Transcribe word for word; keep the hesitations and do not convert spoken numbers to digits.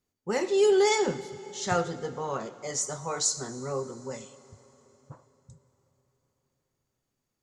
"Where do you live?" shouted the boy as the horseman rode away.